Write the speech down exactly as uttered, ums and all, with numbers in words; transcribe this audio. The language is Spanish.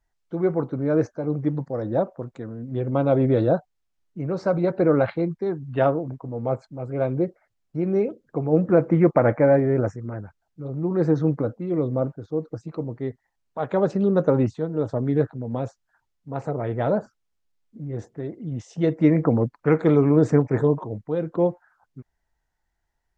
Tuve oportunidad de estar un tiempo por allá porque mi mi hermana vive allá y no sabía, pero la gente ya como más, más grande tiene como un platillo para cada día de la semana. Los lunes es un platillo, los martes otro, así como que acaba siendo una tradición de las familias como más, más arraigadas. Y este, y sí tienen como, creo que los lunes es un frijol con puerco,